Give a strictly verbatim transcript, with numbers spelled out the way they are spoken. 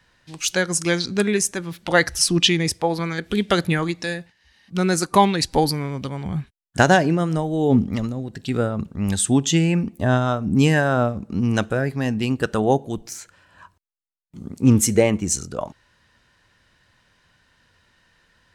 Въобще разглеждали ли сте в проекта случаи на използване при партньорите на незаконно използване на дронове? Да, да, има много, много такива случаи. А, ние направихме един каталог от инциденти с дрон.